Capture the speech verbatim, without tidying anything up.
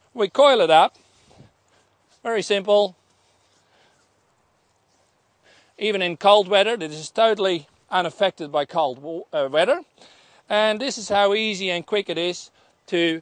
We coil it up. Very simple. Even in cold weather, this is totally unaffected by cold uh, weather. And this is how easy and quick it is to